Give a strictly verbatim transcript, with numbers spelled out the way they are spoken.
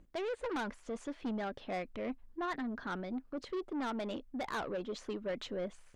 There is amongst us a female character, not uncommon, which we denominate the outrageously virtuous.